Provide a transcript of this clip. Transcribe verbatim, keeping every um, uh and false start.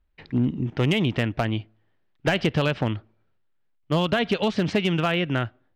To není ten, pani. Dajte telefon. No dajte osem sedem dva jeden.